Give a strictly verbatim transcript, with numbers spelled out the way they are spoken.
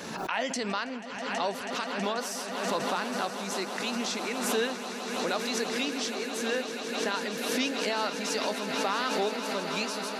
alte Mann auf Patmos verbannt auf diese griechische Insel. Und auf dieser griechischen Insel, da empfing er diese Offenbarung von Jesus